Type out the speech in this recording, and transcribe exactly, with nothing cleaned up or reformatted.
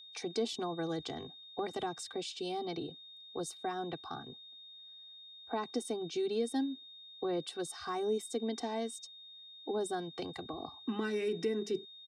traditional religion, Orthodox Christianity, was frowned upon. Practicing Judaism, which was highly stigmatized, was unthinkable. My identity